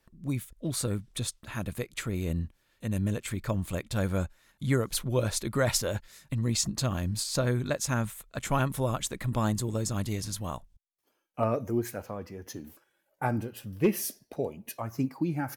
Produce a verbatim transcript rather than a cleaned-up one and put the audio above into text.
We've also just had a victory in, in a military conflict over Europe's worst aggressor in recent times. So let's have a triumphal arch that combines all those ideas as well. Uh, there was that idea too. And at this point, I think we have